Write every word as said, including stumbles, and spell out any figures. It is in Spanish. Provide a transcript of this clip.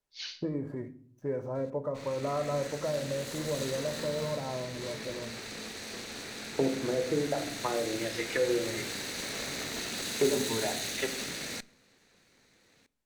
Sí, sí, sí, esa época fue la, la época de Messi, Guardiola fue dorado en el Barcelona. Uf, Messi, la madre mía, sí que qué locura. Qué